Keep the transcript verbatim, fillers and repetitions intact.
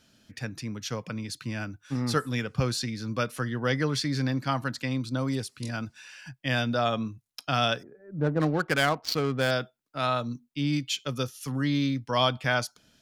ten team would show up on E S P N, mm. certainly in the postseason, but for your regular season in conference games, no E S P N. And um, uh, they're going to work it out so that um, each of the three broadcast